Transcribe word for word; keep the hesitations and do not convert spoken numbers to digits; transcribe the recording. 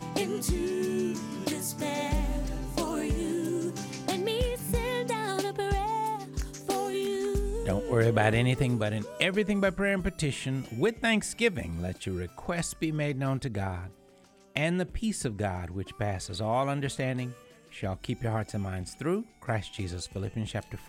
into despair for you. And me send down a prayer for you. Don't worry about anything, but in everything by prayer and petition, with thanksgiving, let your requests be made known to God. And the peace of God, which passes all understanding, shall keep your hearts and minds through Christ Jesus. Philippians chapter four.